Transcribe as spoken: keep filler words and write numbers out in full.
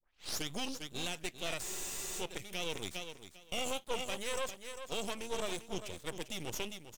según la declaración de Pescado Rey. Ojo, compañeros, ojo, amigos radioescuchas, repetimos, son